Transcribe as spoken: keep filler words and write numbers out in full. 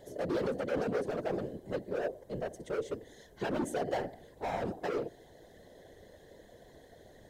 At the end of the day, nobody's going to come and help you out in that situation. Having said that, um, I mean,